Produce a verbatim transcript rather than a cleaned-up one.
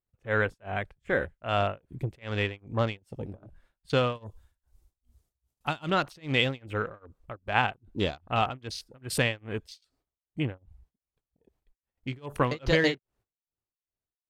terrorist act, sure, uh, contaminating money and stuff like that. So I, I'm not saying the aliens are are, are bad. Yeah, uh, I'm just I'm just saying it's, you know, you go from it, a very. It,